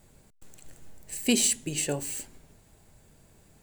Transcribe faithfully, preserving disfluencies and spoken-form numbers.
Fischbischof.